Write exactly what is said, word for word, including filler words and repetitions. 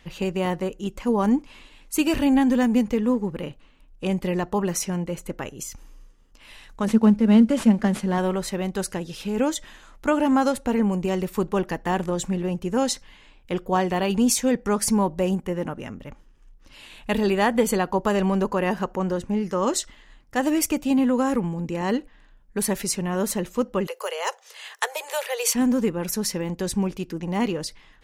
tragedia de Itaewon, sigue reinando el ambiente lúgubre entre la población de este país. Consecuentemente, se han cancelado los eventos callejeros programados para el Mundial de Fútbol Qatar dos mil veintidós, el cual dará inicio el próximo veinte de noviembre. En realidad, desde la Copa del Mundo Corea-Japón dos mil dos, cada vez que tiene lugar un mundial, los aficionados al fútbol de Corea han venido realizando diversos eventos multitudinarios